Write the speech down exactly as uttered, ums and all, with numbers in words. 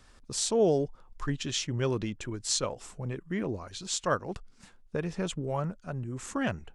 The soul preaches humility to itself when it realizes, startled, that it has won a new friend.